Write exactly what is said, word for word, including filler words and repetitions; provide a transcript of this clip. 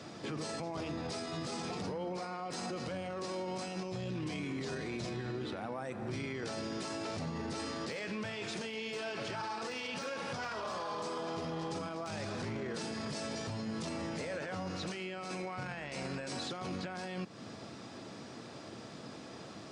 to the point. Roll out the barrel and lend me your ears. I like beer. It makes me a jolly good fellow. I like beer. It helps me unwind and sometimes